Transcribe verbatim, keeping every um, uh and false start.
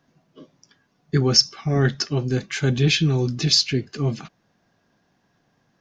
It was part of the traditional district of